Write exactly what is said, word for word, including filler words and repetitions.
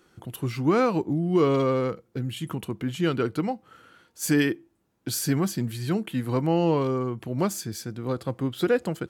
contre joueur ou euh, M J contre P J indirectement. C'est, c'est moi, c'est une vision qui vraiment, euh, pour moi, c'est, ça devrait être un peu obsolète en fait.